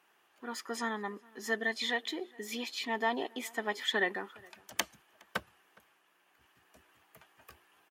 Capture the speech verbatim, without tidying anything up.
"Rozkazano nam zebrać rzeczy, zjeść śniadanie i stawać w szeregach."